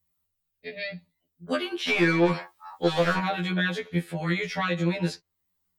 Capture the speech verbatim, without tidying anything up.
Wouldn't you learn how to do magic before you try doing this